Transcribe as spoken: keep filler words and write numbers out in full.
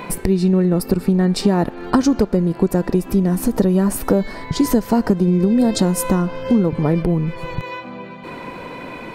Sprijinul nostru financiar ajută pe micuța Cristina să trăiască și să facă din lumea aceasta un loc mai bun.